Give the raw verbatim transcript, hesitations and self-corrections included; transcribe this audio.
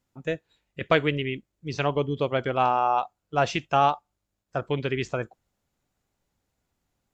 e poi quindi mi, mi sono goduto proprio la, la città dal punto di vista del